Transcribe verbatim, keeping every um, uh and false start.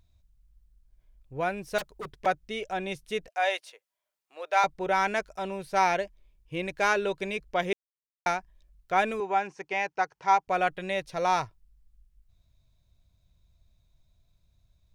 वंशक उत्पत्ति अनिश्चित अछि, मुदा पुराणक अनुसार हिनका लोकनिक पहिल पिता कण्व वंशकेँ तख्ता पलटने छलाह।